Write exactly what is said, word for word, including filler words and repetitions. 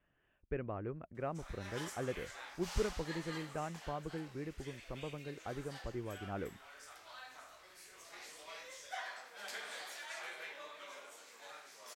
பெரும்பாலும் கிராமப்புறங்கள் அல்லது உட்புற பகுதிகளில்தான் பாம்புகள் வீடு புகும் சம்பவங்கள் அதிகம் பதிவாகினாலும்